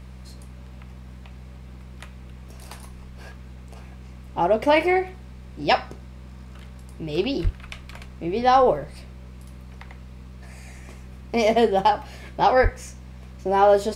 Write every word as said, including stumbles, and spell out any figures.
Auto clicker? Yep. Maybe. Maybe that'll work. Yeah, that, that works. So now let's just